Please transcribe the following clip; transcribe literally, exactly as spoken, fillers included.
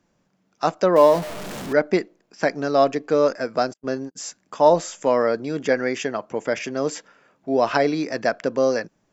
After all, rapid technological advancements calls for a new generation of professionals who are highly adaptable and